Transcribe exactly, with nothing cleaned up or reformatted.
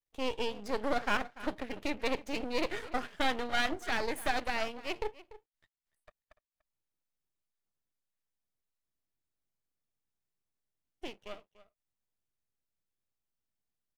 कि एक जगह हाथ पकड़ के बैठेंगे और हनुमान चालीसा गाएंगे। ठीक है।